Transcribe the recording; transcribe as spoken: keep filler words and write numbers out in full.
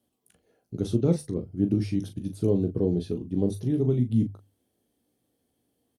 Государства, ведущие экспедиционный промысел, демонстрировали гибкость.